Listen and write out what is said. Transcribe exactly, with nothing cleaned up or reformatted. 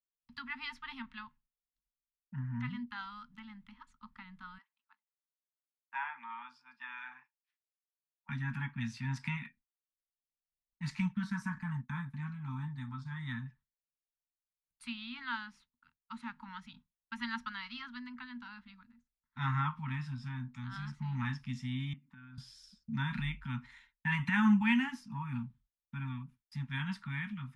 ¿Tú prefieres, por ejemplo, uh-huh. calentado de lentejas o calentado de frijoles? Ah, no, eso ya... Hay otra cuestión, es que... Es que incluso hasta calentado de frijoles lo venden, ¿vos sabías? Sí, en las... O sea, ¿cómo así? Pues en las panaderías venden calentado de frijoles. Ajá, por eso, o sea, entonces ah, como sí. más exquisitos, no es rico. Las lentejas son buenas, obvio, pero siempre van a escogerlo.